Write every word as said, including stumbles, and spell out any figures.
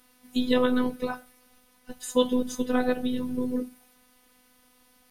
I ja va anar clar. Et foto, et fotrà garbí un número.